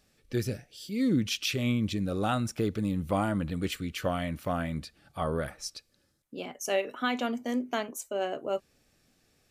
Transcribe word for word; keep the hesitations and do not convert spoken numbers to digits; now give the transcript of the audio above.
There's a huge change in the landscape and the environment in which we try and find our rest. Yeah. So, hi, Jonathan. Thanks for welcoming.